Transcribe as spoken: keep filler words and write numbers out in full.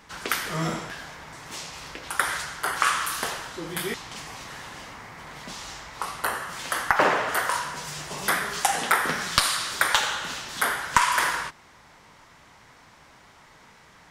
So we did.